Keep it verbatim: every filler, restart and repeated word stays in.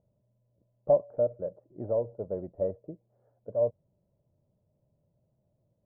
Pork cutlet is also very tasty, but also